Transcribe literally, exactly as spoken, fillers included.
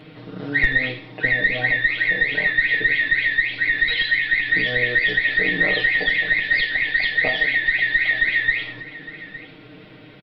Another point.